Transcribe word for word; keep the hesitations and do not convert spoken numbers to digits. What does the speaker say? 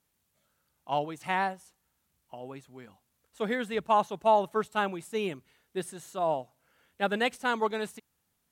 Always has, always will. So here's the Apostle Paul, the first time we see him. This is Saul. Now the next time we're going to see